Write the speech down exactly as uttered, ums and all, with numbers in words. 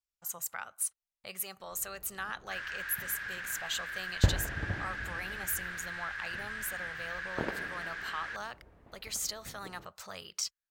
Brussels sprouts example. So it's not like it's this big special thing. It's just our brain assumes the more items that are available, like if you're going to a potluck, like you're still filling up a plate.